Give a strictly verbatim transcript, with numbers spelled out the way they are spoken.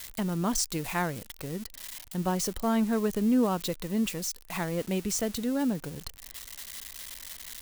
Emma must do Harriet good, and by supplying her with a new object of interest, Harriet may be said to do Emma good.